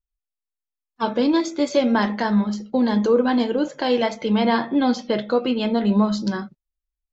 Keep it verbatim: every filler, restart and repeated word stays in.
apenas desembarcamos, una turba negruzca y lastimera nos cercó pidiendo limosna.